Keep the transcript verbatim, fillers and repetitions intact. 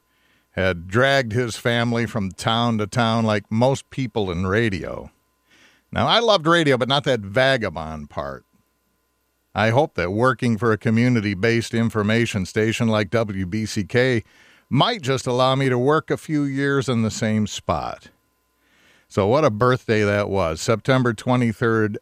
had dragged his family from town to town like most people in radio. Now, I loved radio, but not that vagabond part. I hope that working for a community-based information station like W B C K might just allow me to work a few years in the same spot. So what a birthday that was, September twenty-third,